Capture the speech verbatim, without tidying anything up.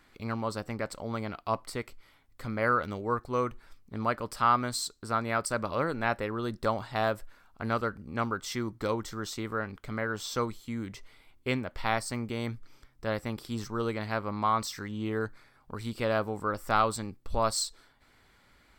Ingram was. I think that's only going to uptick Kamara and the workload. And Michael Thomas is on the outside. But other than that, they really don't have another number two go-to receiver. And Kamara is so huge in the passing game that I think he's really going to have a monster year where he could have over a thousand plus